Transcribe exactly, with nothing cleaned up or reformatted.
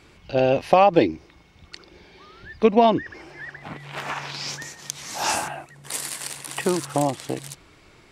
uh, farming. Good one. Two, four, six.